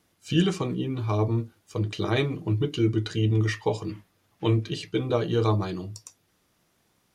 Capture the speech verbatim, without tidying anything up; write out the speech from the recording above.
Viele von Ihnen haben von Klein- und Mittelbetrieben gesprochen, und ich bin da Ihrer Meinung.